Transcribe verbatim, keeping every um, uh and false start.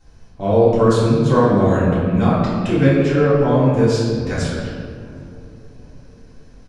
All persons are warned not to venture upon this desert.